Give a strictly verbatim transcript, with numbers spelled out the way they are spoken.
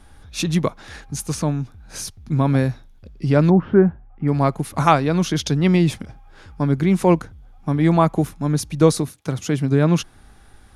siedziba. Więc to są, mamy Januszy i Jomaków. Aha, Januszy jeszcze nie mieliśmy. Mamy Greenfolk, mamy Jomaków, mamy Speedosów. Teraz przejdźmy do Januszy.